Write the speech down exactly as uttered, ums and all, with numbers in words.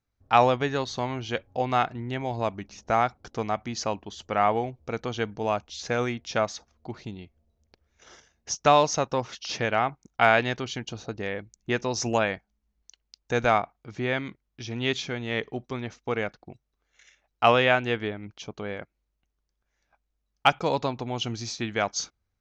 Ale vedel som, že ona nemohla byť tá, kto napísal tú správu, pretože bola celý čas v kuchyni. Stalo sa to včera a ja netuším, čo sa deje. Je to zlé. Teda viem, že niečo nie je úplne v poriadku. Ale ja neviem, čo to je. Ako o tomto môžem zistiť viac?